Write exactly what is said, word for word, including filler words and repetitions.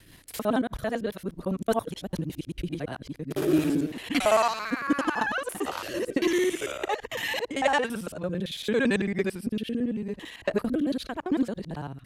Ja, das ist aber eine schöne Lüge, das ist eine schöne Lüge.